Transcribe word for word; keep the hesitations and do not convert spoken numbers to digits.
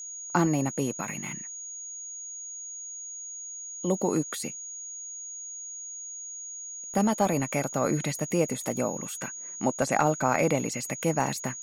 Anniina Piiparinen. Luku yksi. Tämä tarina kertoo yhdestä tietystä joulusta, mutta se alkaa edellisestä keväästä,